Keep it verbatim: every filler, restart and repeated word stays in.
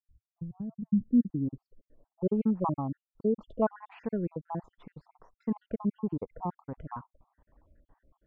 A wild enthusiast, William Vaughan, urged Governor Shirley of Massachusetts to make an immediate counterattack.